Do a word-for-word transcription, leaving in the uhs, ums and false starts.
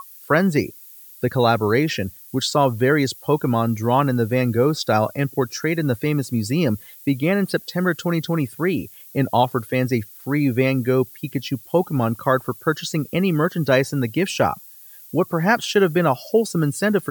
Frenzy, the collaboration, which saw various Pokemon drawn in the Van Gogh style and portrayed in the famous museum, began in September twenty twenty-three and offered fans a free Van Gogh Pikachu Pokemon card for purchasing any merchandise in the gift shop. What perhaps should have been a wholesome incentive for